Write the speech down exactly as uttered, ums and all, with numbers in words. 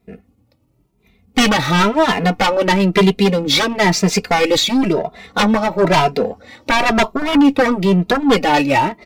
Tinahanga ng pangunahing Pilipinong gymnast na si Carlos Yulo ang mga hurado para makuha nito ang gintong medalya